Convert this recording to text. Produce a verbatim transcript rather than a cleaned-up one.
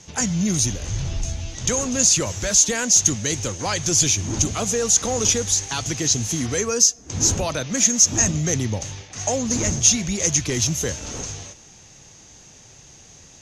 and New Zealand. Don't miss your best chance to make the right decision to avail scholarships, application fee waivers, spot admissions and many more. Only at G B Education Fair.